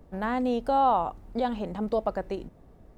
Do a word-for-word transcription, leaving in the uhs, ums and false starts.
หน้านี้ก็ยังเห็นทำตัวปกติ